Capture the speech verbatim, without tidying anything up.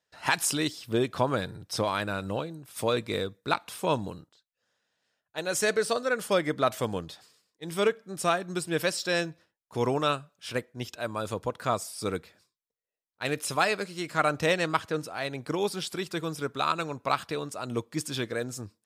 Herzlich willkommen zu einer neuen Folge Blatt vorm Mund. Einer sehr besonderen Folge Blatt vorm Mund. In verrückten Zeiten müssen wir feststellen, Corona schreckt nicht einmal vor Podcasts zurück. Eine zweiwöchige Quarantäne machte uns einen großen Strich durch unsere Planung und brachte uns an logistische Grenzen.